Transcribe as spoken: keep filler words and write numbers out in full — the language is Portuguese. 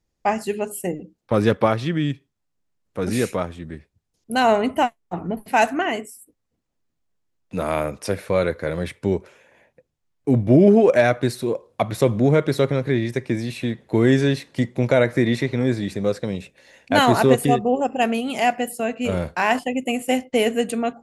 Parte de você. Fazia parte de mim. Fazia parte de mim. Não, então, não faz mais. Não, sai fora, cara. Mas, pô, o burro é a pessoa. A pessoa burra é a pessoa que não acredita que existe coisas que, com características que não existem, basicamente. É a Não, a pessoa pessoa que. burra, pra mim, é a pessoa que Ah, acha que tem certeza de uma